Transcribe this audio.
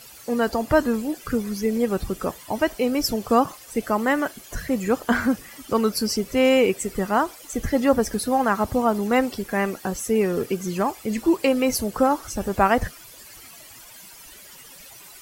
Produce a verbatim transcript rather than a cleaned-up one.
on n'attend pas de vous que vous aimiez votre corps. En fait, aimer son corps, c'est quand même très dur dans notre société, et cetera. C'est très dur parce que souvent on a un rapport à nous-mêmes qui est quand même assez euh, exigeant. Et du coup, aimer son corps, ça peut paraître